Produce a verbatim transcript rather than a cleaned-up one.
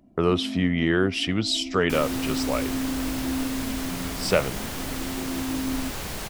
for those few years, she was straight up just like seven.